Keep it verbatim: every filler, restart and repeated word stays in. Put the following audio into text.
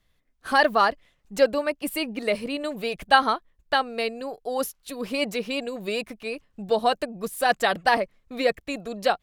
ਹਰ ਵਾਰ ਜਦੋਂ ਮੈਂ ਕਿਸੇ ਗਿਲਹਰੀ ਨੂੰ ਵੇਖਦਾ ਹਾਂ ਤਾਂ ਮੈਨੂੰ ਉਸ ਚੂਹੇ ਜਿਹੇ ਨੂੰ ਵੇਖ ਕੇ ਬਹੁਤ ਗੁੱਸਾ ਚੜ੍ਹਦਾ ਹੈ ਵਿਅਕਤੀ ਦੂਜਾ